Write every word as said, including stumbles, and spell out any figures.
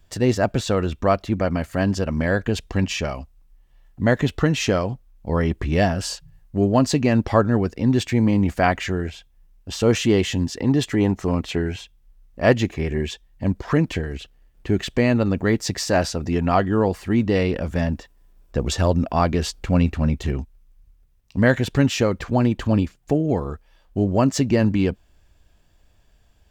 Today's episode is brought to you by my friends at America's Print Show. America's Print Show, or A P S, will once again partner with industry manufacturers, associations, industry influencers, educators, and printers to expand on the great success of the inaugural three-day event that was held in August twenty twenty-two. America's Print Show twenty twenty-four will once again be a